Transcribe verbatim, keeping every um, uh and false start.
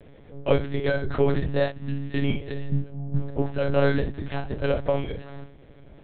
audio recording that deleting also know that the caterpillar fungus